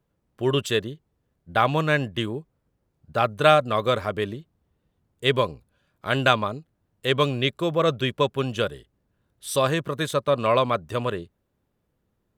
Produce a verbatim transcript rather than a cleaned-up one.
Puducherry, Daman and Diu, Dadra Nagar Haveli ଏବଂ ଆଣ୍ଡାମାନ ଏବଂ ନିକୋବର ଦ୍ୱୀପପୁଞ୍ଜରେ ଶହେ ପ୍ରତିଶତ ନଳ ମାଧ୍ୟମରେ